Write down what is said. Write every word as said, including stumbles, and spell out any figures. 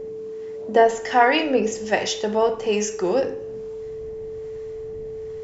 does Curry Mixed Vegetable taste good